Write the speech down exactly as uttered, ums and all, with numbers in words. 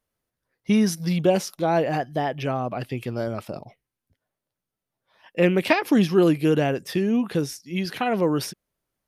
He's the best guy at that job, I think, in the N F L. And McCaffrey's really good at it too, 'cause he's kind of a rece